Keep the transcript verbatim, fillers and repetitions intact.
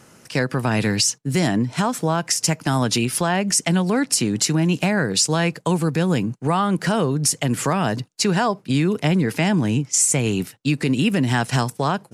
care providers. Then, HealthLock's technology flags and alerts you to any errors like overbilling, wrong codes, and fraud to help you and your family save. You can even have HealthLock